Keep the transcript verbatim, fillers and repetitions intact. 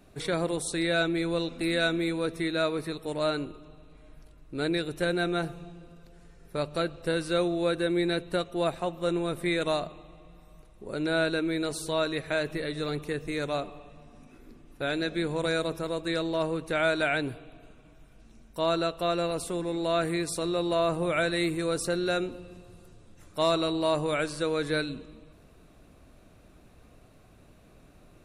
شهر الصيام والقيام وتلاوة القرآن، من اغتنمه فقد تزود من التقوى حظا وفيرا ونال من الصالحات أجرا كثيرا. فعن أبي هريرة رضي الله تعالى عنه قال قال رسول الله صلى الله عليه وسلم: قال الله عز وجل: